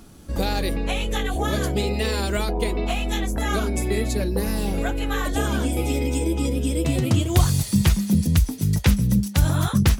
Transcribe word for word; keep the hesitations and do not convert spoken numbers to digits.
Party, ain't gonna walk. Watch me now, rockin', ain't gonna stop. Gone spiritual now. Rockin' my love. Get it, get it, get it, get it, get it, get it, get it, what? Uh huh.